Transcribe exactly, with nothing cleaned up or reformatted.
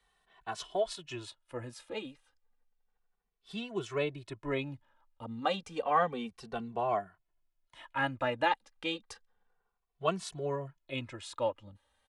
As hostages for his faith, he was ready to bring a mighty army to Dunbar, and by that gate once more enter Scotland.